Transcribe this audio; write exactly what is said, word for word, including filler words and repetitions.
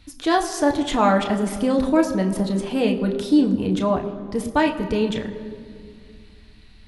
Just such a charge as a skilled horseman such as Haig would keenly enjoy, despite the danger.